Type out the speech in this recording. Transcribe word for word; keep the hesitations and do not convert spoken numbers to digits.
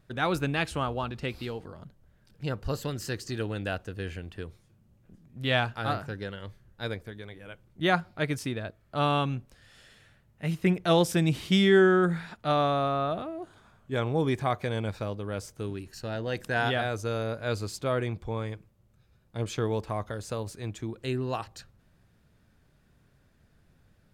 That was the next one I wanted to take the over on. Yeah, plus one sixty to win that division too. Yeah, I uh, think they're gonna. I think they're gonna get it. Yeah, I could see that. Um, anything else in here? Uh, yeah, and we'll be talking N F L the rest of the week, so I like that yeah. as a as a starting point. I'm sure we'll talk ourselves into a lot.